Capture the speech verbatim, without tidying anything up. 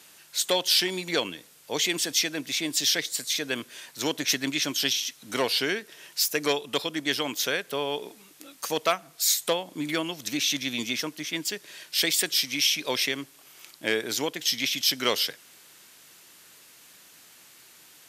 sto trzy miliony osiemset siedem tysięcy sześćset siedem złotych siedemdziesiąt sześć groszy, z tego dochody bieżące to kwota sto milionów dwieście dziewięćdziesiąt tysięcy sześćset trzydzieści osiem złotych trzydzieści trzy grosze.